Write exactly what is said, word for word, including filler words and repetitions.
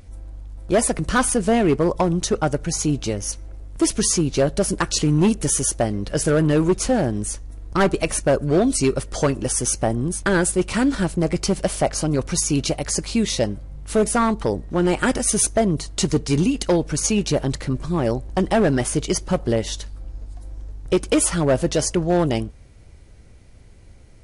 Yes, I can pass a variable on to other procedures. This procedure doesn't actually need to suspend, as there are no returns. I B Expert warns you of pointless suspends, as they can have negative effects on your procedure execution. For example, when I add a suspend to the delete all procedure and compile, an error message is published. It is, however, just a warning.